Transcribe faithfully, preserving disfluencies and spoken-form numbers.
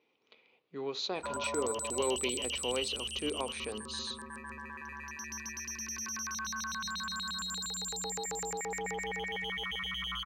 Your second choice will be a choice of two options.